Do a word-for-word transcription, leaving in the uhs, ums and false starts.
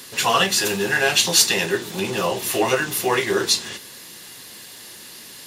Electronics in an international standard, we know four hundred forty hertz.